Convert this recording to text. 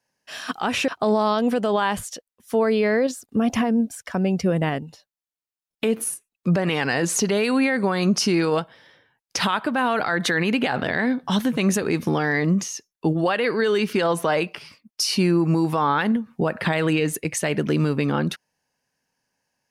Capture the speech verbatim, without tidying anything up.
ushered along for the last four years, my time's coming to an end. It's bananas. Today, we are going to talk about our journey together, all the things that we've learned, what it really feels like to move on, what Kylie is excitedly moving on to.